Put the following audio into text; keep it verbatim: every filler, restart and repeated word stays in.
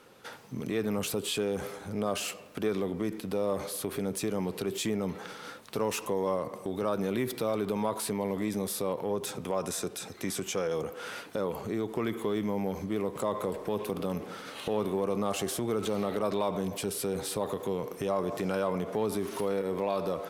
Jedino što će naš prijedlog biti da sufinanciramo trećinom troškova ugradnje lifta, ali do maksimalnog iznosa od dvadeset tisuća eura. Evo, i ukoliko imamo bilo kakav potvrdan odgovor od naših sugrađana, grad Labin će se svakako javiti na javni poziv koje je vlada